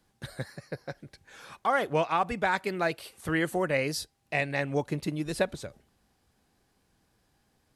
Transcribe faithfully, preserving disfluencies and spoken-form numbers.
All right. Well, I'll be back in like three or four days, and then we'll continue this episode.